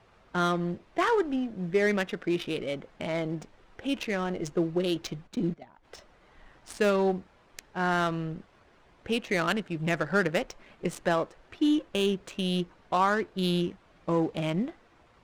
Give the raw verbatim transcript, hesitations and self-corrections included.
Um, that would be very much appreciated, and Patreon is the way to do that. So, um, Patreon, if you've never heard of it, is spelled P A T R E O N,